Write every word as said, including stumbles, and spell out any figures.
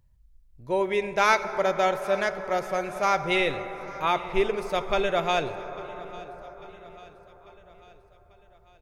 गोविन्दाक प्रदर्शनक प्रशंसा भेल आ फिल्म सफल रहल।